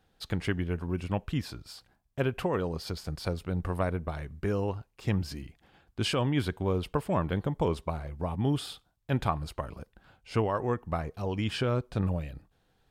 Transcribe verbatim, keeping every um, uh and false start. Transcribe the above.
has contributed original pieces. Editorial assistance has been provided by Bill Kimsey. The show music was performed and composed by Rob Moose and Thomas Bartlett. Show artwork by Alicia Tenoyan.